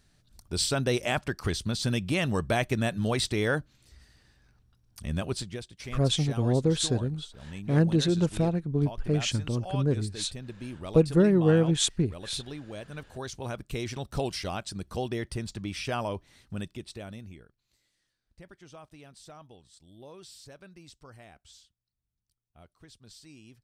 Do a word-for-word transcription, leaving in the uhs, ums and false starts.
the Sunday after Christmas. And again, we're back in that moist air. And that would suggest a chance present of showers in all their sittings, and is indefatigably patient on committees, but very mild, rarely speaks. Relatively wet, and of course we'll have occasional cold shots, and the cold air tends to be shallow when it gets down in here. Temperatures off the ensembles, low seventies perhaps. Uh, Christmas Eve,